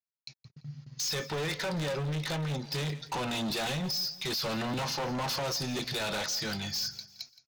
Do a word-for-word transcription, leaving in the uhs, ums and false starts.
Se puede cambiar únicamente con engines, que son una forma fácil de crear acciones.